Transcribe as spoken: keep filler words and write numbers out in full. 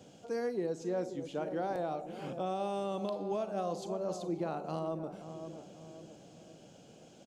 there. Yes, yes, you've shot your eye out. Um, what else? What else do we got? Um,